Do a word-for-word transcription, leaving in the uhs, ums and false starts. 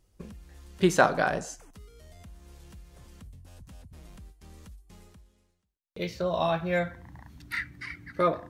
Peace out, guys. They still are here? Bro,